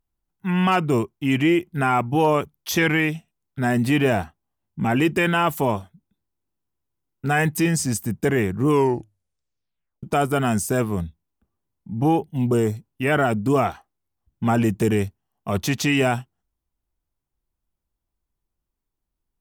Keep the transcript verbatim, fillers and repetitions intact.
mmadụ iri na abụọ chịrị Naịjirịa malite n'afọ nineteen sixty-three ruo two thousand seven, bụ mgbe Yar'Adua malitere ọchịchị ya.